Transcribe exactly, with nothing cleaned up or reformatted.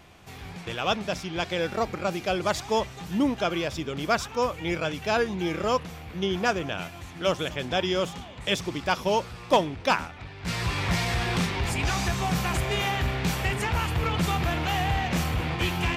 De la banda sin la que el rock radical vasco nunca habría sido ni vasco, ni radical, ni rock, ni nada de nada. Los legendarios Escupitajo con K. Si no te portas bien, te echarás pronto a perder.